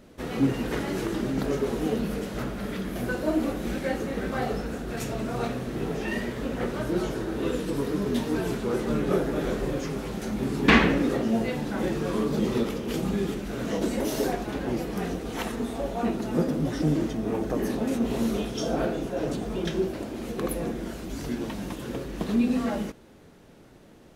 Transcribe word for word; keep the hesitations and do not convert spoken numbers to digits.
В этом машине будем болтаться.